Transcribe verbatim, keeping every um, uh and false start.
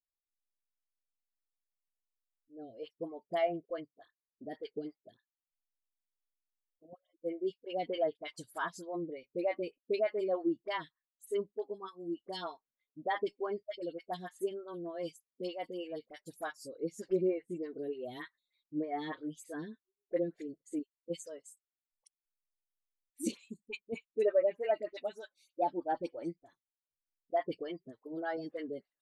No, es como cae en cuenta, date cuenta. ¿Cómo no entendís? Pégate el alcachofazo, hombre. Pégate, pégate la ubicá. Sé un poco más ubicado. Date cuenta que lo que estás haciendo no es. Pégate el alcachofazo. Eso quiere decir en realidad. Me da risa. Pero en fin, sí, eso es. Sí, pero pegarse el alcachofazo, ya pues date cuenta. Date cuenta. ¿Cómo no hay a entender?